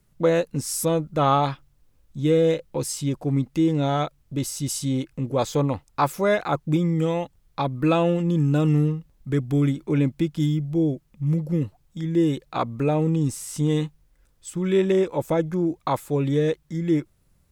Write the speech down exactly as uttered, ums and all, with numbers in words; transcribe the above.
Ukpɛ nsɔ̃ daa yɛ ɔsie komite ŋa be sisi nguasɔnɔ. Afuɛ akpi nyɔ ablaŋu ni nnanu be boli olympique yi bo mugu ile ablaŋu ni nsiɛ. Sulele ɔfaju afɔliɛ ile